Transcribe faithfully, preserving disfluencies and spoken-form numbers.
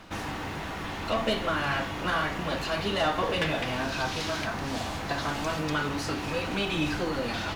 ก็เป็นมานานเหมือนครั้งที่แล้วก็เป็นแบบนี้ครับที่มาหาคุณหมอแต่ครั้งนี้มันมันรู้สึกไม่ไม่ดีขึ้นเลยครับ